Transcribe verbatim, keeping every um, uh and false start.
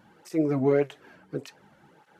Sing the word.